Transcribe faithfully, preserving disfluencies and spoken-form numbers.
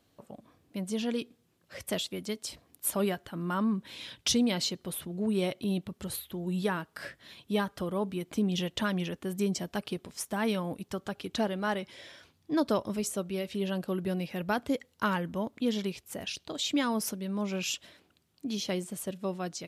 Więc jeżeli chcesz wiedzieć, co ja tam mam, czym ja się posługuję i po prostu jak ja to robię tymi rzeczami, że te zdjęcia takie powstają i to takie czary-mary, no to weź sobie filiżankę ulubionej herbaty albo jeżeli chcesz, to śmiało sobie możesz dzisiaj zaserwować